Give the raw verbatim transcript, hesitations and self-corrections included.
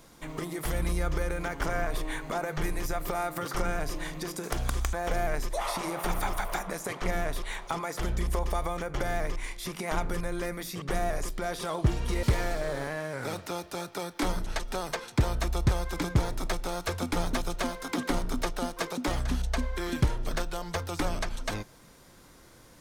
Bring your fanny, I better not clash. By that business, I fly first class. Just a fat ass. She a fat, fat, fat, fat, that's that cash. I might spend three, four, five on the bag. She can't hop in the lemon, she bad. Splash all week, yeah. Da da da da da da da da da da da da da da da da da da.